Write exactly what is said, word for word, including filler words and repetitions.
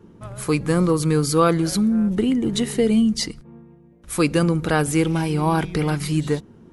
Foi dando aos meus olhos um brilho diferente. Foi dando um prazer maior pela vida.